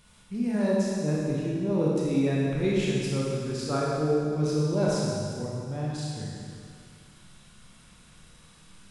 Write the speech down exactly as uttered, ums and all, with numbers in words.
He adds that the humility and patience of the disciple was a lesson for the master.